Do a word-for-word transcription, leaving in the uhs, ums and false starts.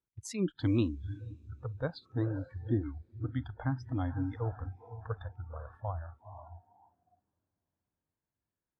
It seemed to me that the best thing we could do would be to pass the night in the open, protected by a fire.